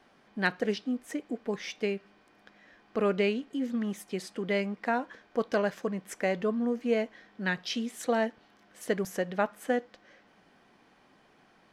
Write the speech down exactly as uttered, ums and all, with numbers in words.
na tržnici u pošty. Prodej i v místě Studénka po telefonické domluvě na čísle sedm set dvacet